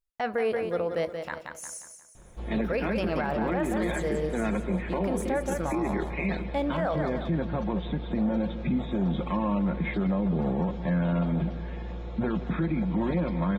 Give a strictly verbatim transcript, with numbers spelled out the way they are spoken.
Every, Every little bit counts. counts. And the great thing about investments is you can start small and build. Actually, I've seen a couple of sixty minutes pieces on Chernobyl, and they're pretty grim.